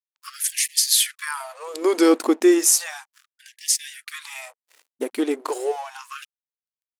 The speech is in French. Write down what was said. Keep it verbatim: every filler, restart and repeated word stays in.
Franchement, c'est super. Nous, nous, de notre côté ici, euh, on appelle ça, il y a que les, il y a que les gros, là.